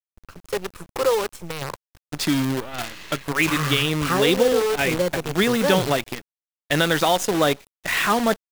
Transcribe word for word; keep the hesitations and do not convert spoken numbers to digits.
갑자기 부끄러워지네요. To uh, a graded game label, I, I really don't like it. And then there's also like how much